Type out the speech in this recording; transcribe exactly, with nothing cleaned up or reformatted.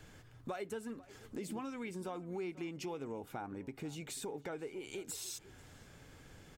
But it doesn't... It's one of the reasons I weirdly enjoy the royal family, because you sort of go that it's...